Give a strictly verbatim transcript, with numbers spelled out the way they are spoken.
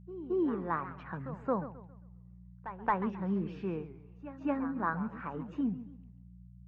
一览成诵。本一成语是江郎才尽。